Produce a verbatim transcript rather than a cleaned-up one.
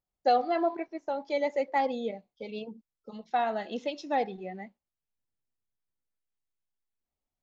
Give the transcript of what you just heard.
Então, não é uma profissão que ele aceitaria, que ele, como fala, incentivaria, né?